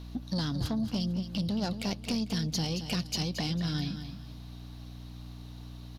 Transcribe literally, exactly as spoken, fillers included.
南豐徑見到有雞雞蛋仔格仔餅賣。